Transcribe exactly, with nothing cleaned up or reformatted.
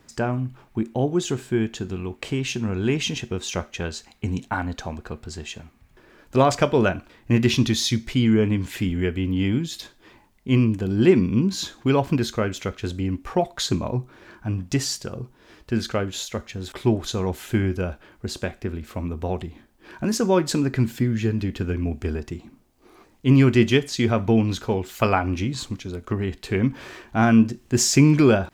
down, we always refer to the location relationship of structures in the anatomical position. The last couple then, in addition to superior and inferior being used, in the limbs, we'll often describe structures being proximal and distal to describe structures closer or further, respectively, from the body. And this avoids some of the confusion due to their mobility. In your digits, you have bones called phalanges, which is a great term, and the singular